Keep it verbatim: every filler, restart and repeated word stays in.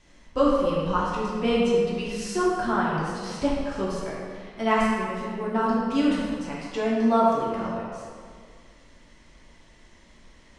Both the impostors begged him to be so kind as to step closer, and asked him if it were not a beautiful texture and lovely colors.